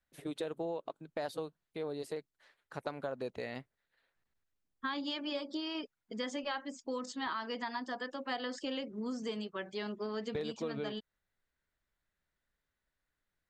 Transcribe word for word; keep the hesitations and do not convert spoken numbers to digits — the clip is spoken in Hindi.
फ्यूचर को अपने पैसों के वजह से खत्म कर देते हैं। हाँ, ये भी है कि जैसे कि आप स्पोर्ट्स में आगे जाना चाहते हैं तो पहले उसके लिए घूस देनी पड़ती है उनको, वो जो बीच बिल्कुल में बिल्कुल। दल